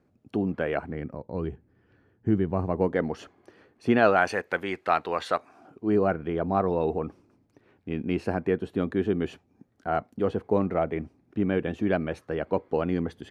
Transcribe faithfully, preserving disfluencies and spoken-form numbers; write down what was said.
tunteja, niin oli hyvin vahva kokemus. Sinällään se, että viittaan tuossa Willardiin ja Marlowhun, niin niissähän tietysti on kysymys ää, Joseph Conradin Pimeyden sydämestä ja Coppolan ilmestys